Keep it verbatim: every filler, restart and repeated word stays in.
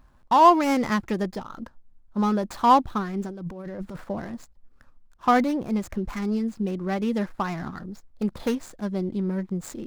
All ran after the dog, among the tall pines on the border of the forest. Harding and his companions made ready their firearms in case of an emergency.